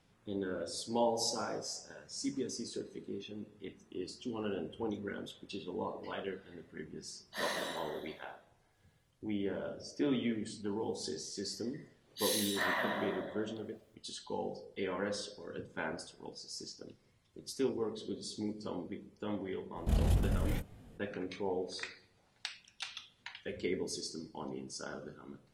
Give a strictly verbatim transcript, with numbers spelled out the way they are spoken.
In a small size uh, C P S C certification, it is two hundred twenty grams, which is a lot lighter than the previous model we have. We uh, still use the roll-assist system, but we use an upgraded version of it, which is called A R S, or Advanced Roll-Assist System. It still works with a smooth thumb, thumb wheel on top of the helmet that controls a cable system on the inside of the helmet.